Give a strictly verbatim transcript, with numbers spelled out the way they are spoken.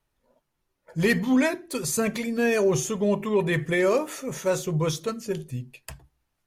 Les Bullets s'inclinèrent au second tour des play-offs face aux Boston Celtics.